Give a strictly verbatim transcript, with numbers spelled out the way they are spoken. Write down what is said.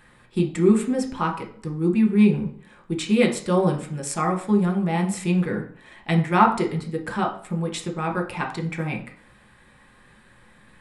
He drew from his pocket the ruby ring which he had stolen from the sorrowful young man's finger, and dropped it into the cup from which the robber captain drank.